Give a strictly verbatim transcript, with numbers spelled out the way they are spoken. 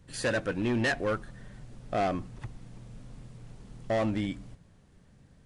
set up a new network um, on the